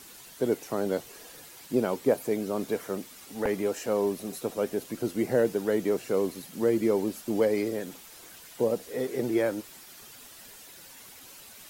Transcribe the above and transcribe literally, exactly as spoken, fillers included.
bit of trying to, you know, get things on different radio shows and stuff like this, because we heard the radio shows, radio was the way in. But in the end,